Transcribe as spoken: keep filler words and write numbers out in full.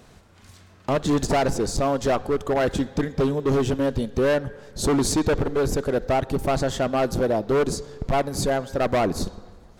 Antes de iniciar a sessão, de acordo com o artigo trinta e um do Regimento Interno, solicito ao primeiro secretário que faça a chamada dos vereadores para iniciarmos os trabalhos.